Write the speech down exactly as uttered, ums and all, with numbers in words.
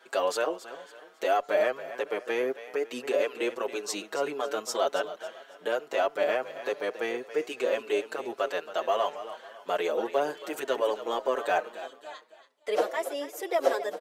di Kalsel, T A P M, T P P, P tiga M D Provinsi Kalimantan Selatan, dan T A P M, T P P, P tiga M D Kabupaten Tabalong. Maria Ulpa, T V Tabalong melaporkan. Terima kasih sudah menonton.